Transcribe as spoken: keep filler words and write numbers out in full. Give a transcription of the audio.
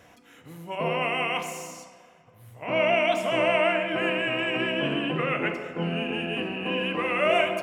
Was, was ein Liebet, Liebet,